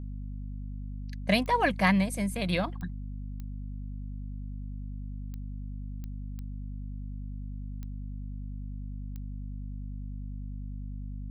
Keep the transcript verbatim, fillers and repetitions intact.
¿treinta volcanes? ¿En serio?